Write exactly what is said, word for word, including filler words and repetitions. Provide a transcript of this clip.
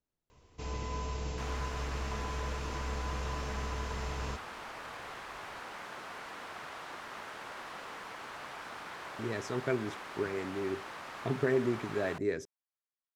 Yeah, so I'm kind of just brand new. I'm brand new to the ideas.